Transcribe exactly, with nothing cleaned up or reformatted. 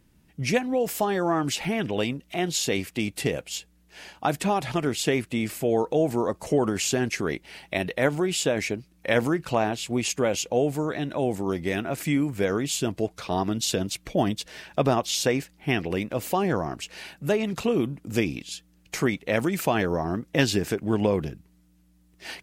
General firearms handling and safety tips. I've taught hunter safety for over a quarter century, and every session, every class, we stress over and over again a few very simple common sense points about safe handling of firearms. They include these. Treat every firearm as if it were loaded.